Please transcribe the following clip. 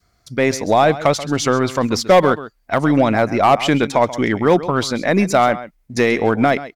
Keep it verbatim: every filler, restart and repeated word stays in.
based live customer service from Discover, everyone has the option to talk to a real person anytime, day or night.